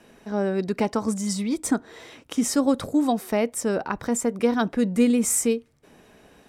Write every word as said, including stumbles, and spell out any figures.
de quatorze dix-huit, qui se retrouve en fait, après cette guerre, un peu délaissée